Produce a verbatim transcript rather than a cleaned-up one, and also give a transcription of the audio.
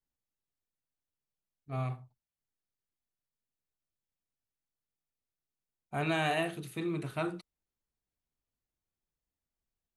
اه، انا اخر فيلم دخلته